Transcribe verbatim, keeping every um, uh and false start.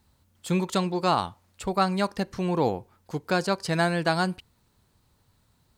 중국 정부가 초강력 태풍으로 국가적 재난을 당한